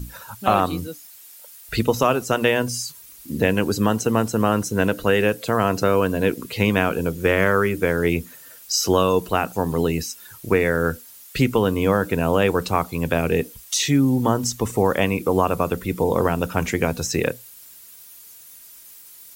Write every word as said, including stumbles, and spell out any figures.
Oh, um, Jesus. People saw it at Sundance. Then it was months and months and months. And then it played at Toronto. And then it came out in a very, very slow platform release where people in New York and L A were talking about it two months before any a lot of other people around the country got to see it.